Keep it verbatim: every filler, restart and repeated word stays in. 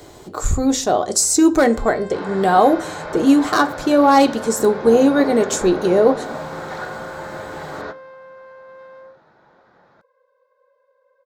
Crucial. It's super important that you know that you have P O I, because the way we're going to treat you